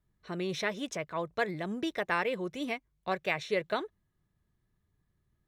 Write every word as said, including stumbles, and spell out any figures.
हमेशा ही चेकआउट पर लंबी कतारें होती हैं और कैशियर कम।